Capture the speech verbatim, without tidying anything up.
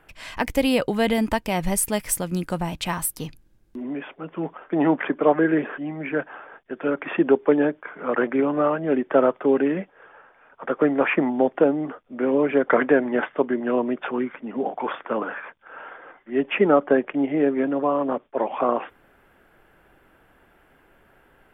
a který je uveden také v heslech slovníkové části. My jsme tu knihu připravili tím, že je to jakýsi doplněk regionální literatury a takovým naším motem bylo, že každé město by mělo mít svoji knihu o kostelech. Většina té knihy je věnována procházce